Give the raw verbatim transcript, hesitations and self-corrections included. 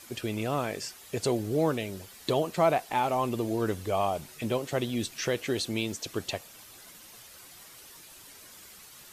between the eyes. It's a warning. Don't try to add on to the word of God, and don't try to use treacherous means to protect